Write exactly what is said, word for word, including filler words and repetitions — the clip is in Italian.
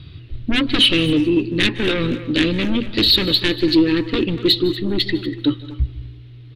Molte scene di Napoleon Dynamite sono state girate in quest'ultimo istituto.